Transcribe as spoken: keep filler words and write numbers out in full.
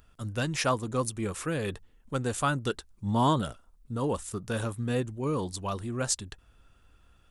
And then shall the gods be afraid, when they find that Mana knoweth that they have made worlds while he rested.